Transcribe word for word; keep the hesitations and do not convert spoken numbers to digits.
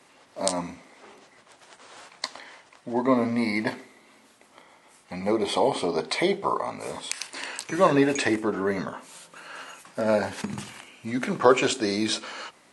Um, we're going to need, and notice also the taper on this, you're going to need a tapered reamer. Uh, you can purchase these